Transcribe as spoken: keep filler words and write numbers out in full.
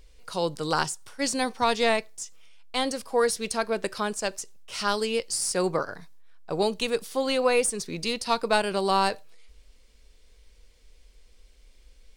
called The Last Prisoner Project. And of course, we talk about the concept Kali Sober. I won't give it fully away since we do talk about it a lot.